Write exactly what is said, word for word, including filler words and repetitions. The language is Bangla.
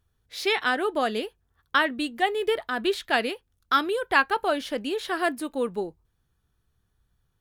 সে আরও বলে, আর বিজ্ঞানীদের আবিষ্কারে আমিও টাকা পয়সা দিয়ে সাহায্য করব।